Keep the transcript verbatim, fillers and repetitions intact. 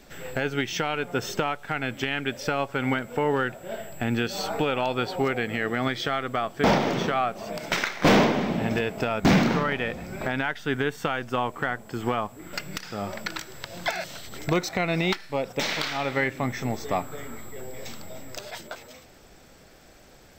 As we shot it, the stock kind of jammed itself and went forward and just split all this wood in here. We only shot about fifteen shots and it uh, destroyed it. And actually this side's all cracked as well. So looks kind of neat, but definitely not a very functional stock.